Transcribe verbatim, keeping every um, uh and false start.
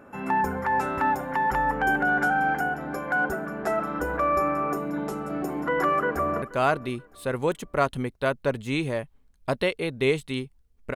ਸਰਕਾਰ ਦੀ ਸਰਵਉੱਚ ਪ੍ਰਾਥਮਿਕਤਾ ਤਰਜੀਹ ਹੈ ਅਤੇ ਇਹ ਦੇਸ਼ ਦੀ